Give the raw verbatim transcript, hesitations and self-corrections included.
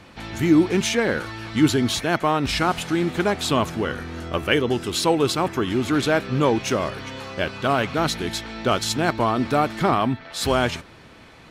view, and share using Snap-on ShopStream Connect software, available to Solus Ultra users at no charge at diagnostics dot snap on dot com slash